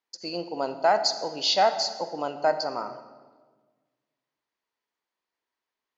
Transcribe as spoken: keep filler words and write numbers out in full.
estiguin comentats o guixats o comentats a mà.